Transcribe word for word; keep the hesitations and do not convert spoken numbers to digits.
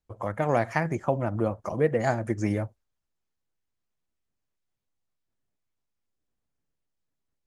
còn các loài khác thì không làm được. Cậu biết đấy là việc gì không?